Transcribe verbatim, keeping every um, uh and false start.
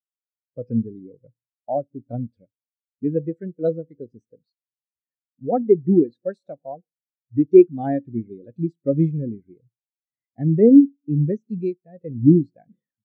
Patanjali Yoga or to Tantra. These are different philosophical systems. What they do is, first of all, they take Maya to be real, at least provisionally real, and then investigate that and use that.